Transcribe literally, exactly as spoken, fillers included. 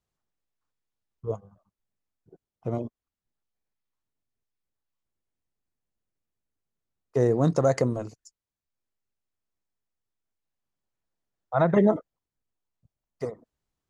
تمام. اوكي، وانت بقى كملت؟ انا دايما. اوكي.